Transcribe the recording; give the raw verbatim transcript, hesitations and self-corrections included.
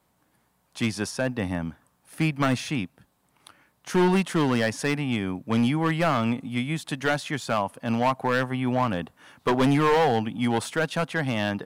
Jesus said to him, "Feed my sheep. Truly, truly, I say to you, when you were young, you used to dress yourself and walk wherever you wanted. But when you are old, you will stretch out your hand,